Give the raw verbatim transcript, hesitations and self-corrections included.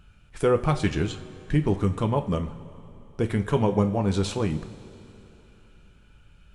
If there are passages, people can come up them. They can come up when one is asleep.